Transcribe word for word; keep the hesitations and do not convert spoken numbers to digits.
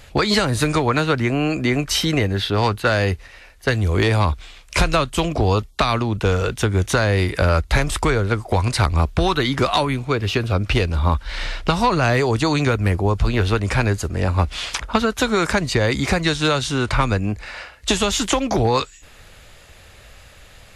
我印象很深刻，我那时候零零七年的时候在在纽约哈，看到中国大陆的这个在呃 Times Square 这个广场啊播的一个奥运会的宣传片哈。那后来我就问一个美国朋友说：“你看得怎么样哈？”他说：“这个看起来一看就知道是他们，就说是中国。”